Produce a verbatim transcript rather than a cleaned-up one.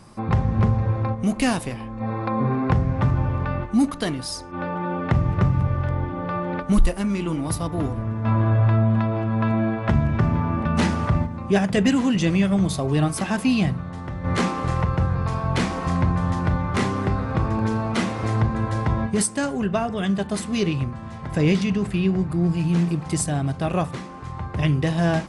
مكافح، مقتنص، متأمل وصبور. يعتبره الجميع مصوراً صحفياً. يستاء البعض عند تصويرهم فيجد في وجوههم ابتسامة الرفض. عندها